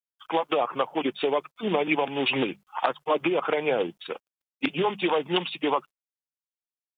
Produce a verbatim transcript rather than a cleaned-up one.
складах находятся вакцины, они вам нужны, а склады охраняются. Идемте возьмем себе вакцину.